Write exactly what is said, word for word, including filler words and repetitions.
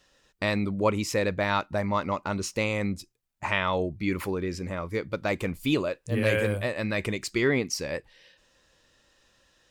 and what he said about they might not understand how beautiful it is and how, but they can feel it and yeah. they can and they can experience it.